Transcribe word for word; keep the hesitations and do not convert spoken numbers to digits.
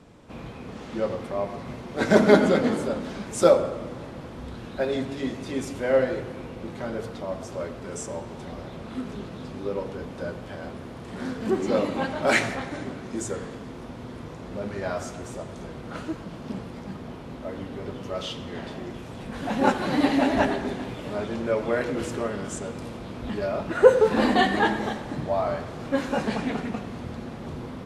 you have a problem. So, and he, he, he's very, he kind of talks like this all the time. He's a little bit deadpan. So, uh, he said, let me ask you something. Are you good at brushing your teeth? And I didn't know where he was going. I said, yeah. Why?